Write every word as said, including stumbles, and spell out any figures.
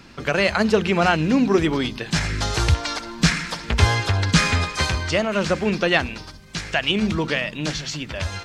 Al carrer Àngel Guimerà, número divuit. Gèneres de Puntellán. Tenim el que necessita.